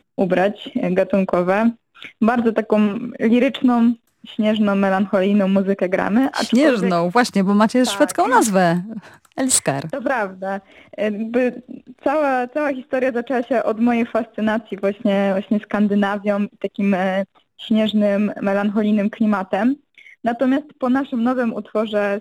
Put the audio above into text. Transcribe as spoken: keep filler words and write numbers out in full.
ubrać gatunkowe. Bardzo taką liryczną, śnieżną, melancholijną muzykę gramy. Śnieżną, właśnie, bo macie tak. szwedzką nazwę. Elskar. To prawda. Jakby cała, cała historia zaczęła się od mojej fascynacji właśnie, właśnie Skandynawią i takim śnieżnym, melancholijnym klimatem. Natomiast po naszym nowym utworze